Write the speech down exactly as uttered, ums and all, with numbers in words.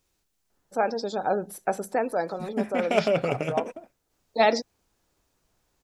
zahlentechnischer Assistenz sein können, wenn ich mir jetzt sage, ich ja, hätte ich